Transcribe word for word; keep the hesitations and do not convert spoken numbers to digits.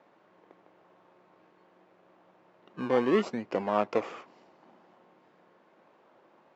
Болезнь томатов.